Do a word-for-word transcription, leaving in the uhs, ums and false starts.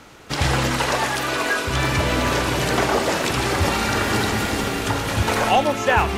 Almost out.